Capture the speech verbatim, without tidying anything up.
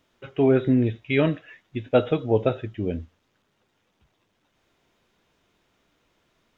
Ulertu ez nizkion hitz batzuk bota zituen.